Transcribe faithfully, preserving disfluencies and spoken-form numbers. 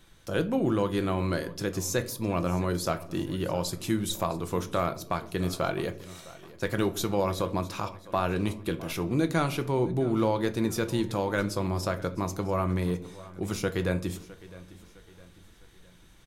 Det är ett bolag inom trettiosex månader har man ju sagt i, i A C Qs fall, då första spacken i Sverige. Sen kan det också vara så att man tappar nyckelpersoner kanske på bolaget, initiativtagaren som har sagt att man ska vara med och försöka identifiera